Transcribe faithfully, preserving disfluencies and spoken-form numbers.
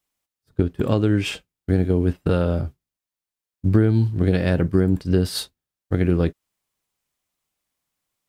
Let's go to others. We're going to go with uh, brim. We're going to add a brim to this. We're going to do like